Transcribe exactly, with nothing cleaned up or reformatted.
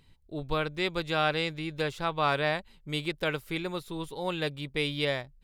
उब्भरदे बजारें दी दशा बारै मिगी तड़फिल्ल मसूस होन लगी पेई ऐ।